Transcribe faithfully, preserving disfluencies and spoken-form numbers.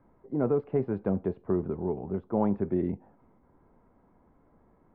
you know, those cases don't disprove the rule. There's going to be